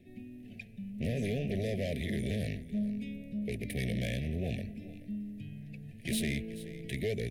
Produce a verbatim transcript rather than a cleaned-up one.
No, the only love out here then was between a man and a woman. You see, together